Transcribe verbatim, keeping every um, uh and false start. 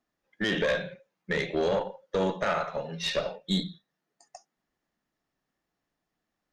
日本、美国都大同小异。